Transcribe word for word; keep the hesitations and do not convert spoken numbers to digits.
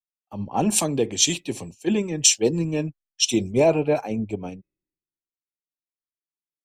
Am Anfang der Geschichte von Villingen-Schwenningen stehen mehrere Eingemeinden.